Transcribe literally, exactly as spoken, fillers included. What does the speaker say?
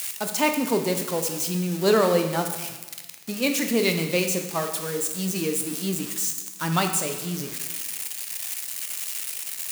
Of technical difficulties, he knew literally nothing. The intricate and invasive parts were as easy as the easiest. I might say easier.